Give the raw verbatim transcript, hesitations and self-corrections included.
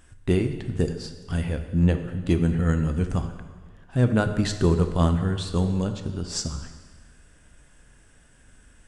Day to this I have never given her another thought. I have not bestowed upon her so much as a sigh.